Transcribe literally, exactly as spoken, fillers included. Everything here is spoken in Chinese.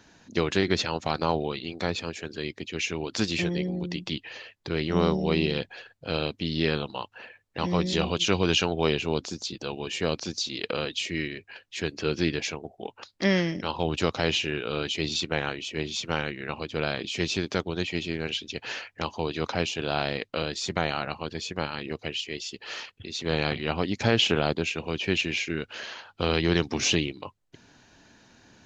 有这个想法，那我应该想选择一个就是我自己选的一个目的嗯地。对，因为我嗯也呃毕业了嘛，然后之后嗯之后的生活也是我自己的，我需要自己呃去选择自己的生活。嗯然后我就开始呃学习西班牙语，学习西班牙语，然后就来学习，在国内学习一段时间，然后我就开始来呃西班牙，然后在西班牙又开始学习西班牙语，然后一开始来的时候确实是，呃有点不适应嘛。